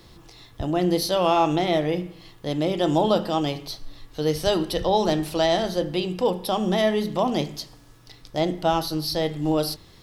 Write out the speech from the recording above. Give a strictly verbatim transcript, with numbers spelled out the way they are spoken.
And when they saw our Mary, they made a mullock on it, for they thought all them flares had been put on Mary's bonnet. Then Parson said, Moors,